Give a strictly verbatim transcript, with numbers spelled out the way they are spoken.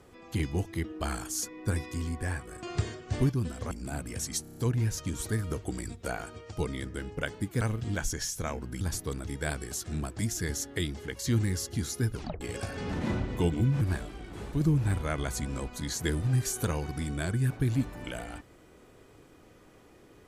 que evoque paz, tranquilidad. Puedo narrar varias historias que usted documenta, poniendo en práctica las extraordinarias tonalidades, matices e inflexiones que usted quiera. Con un canal, puedo narrar la sinopsis de una extraordinaria película.